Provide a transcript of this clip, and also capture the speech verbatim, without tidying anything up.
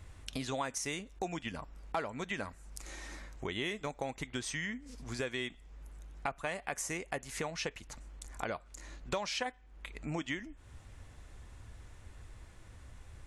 ils auront accès au module un. Alors, module un, vous voyez, donc on clique dessus, vous avez après accès à différents chapitres. Alors, dans chaque module,